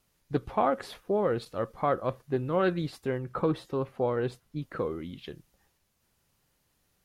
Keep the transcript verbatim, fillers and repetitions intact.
The park's forests are part of the Northeastern Coastal Forest ecoregion.